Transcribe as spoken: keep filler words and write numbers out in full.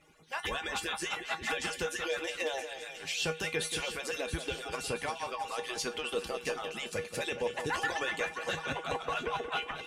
Ouais, mais je te dis, je voulais juste te dire, René, euh, je suis certain que si tu refaisais la pub de Brassacor, on engraissait tous de trente à quarante livres. Fait qu'il fallait pas. T'es trop convaincant.